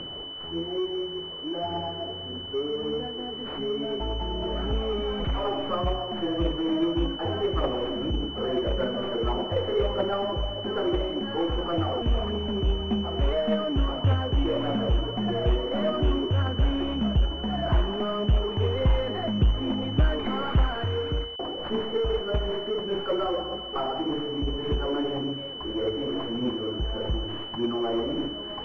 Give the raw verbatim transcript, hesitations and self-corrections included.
Di não é